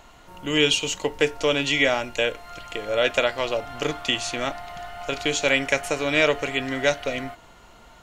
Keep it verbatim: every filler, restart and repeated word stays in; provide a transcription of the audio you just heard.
Lui e il suo scoppettone gigante, perché veramente è una cosa bruttissima. Tra l'altro io sarei incazzato nero perché il mio gatto è in